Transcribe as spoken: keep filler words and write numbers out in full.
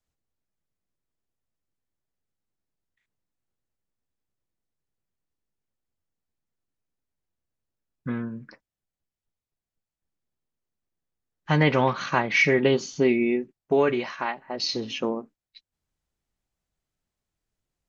嗯，它那种海是类似于玻璃海，还是说，